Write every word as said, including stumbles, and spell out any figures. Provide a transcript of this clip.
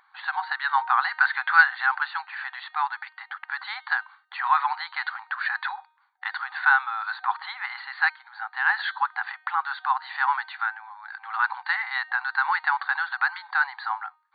Justement, c'est bien d'en parler parce que toi, j'ai l'impression que tu fais du sport depuis que t'es toute petite. Tu revendiques être une touche-à-tout, être une femme euh, sportive, et c'est ça qui nous intéresse. Je crois que t'as fait plein de sports différents, mais tu vas nous, nous le raconter. Et t'as notamment été entraîneuse de badminton, il me semble.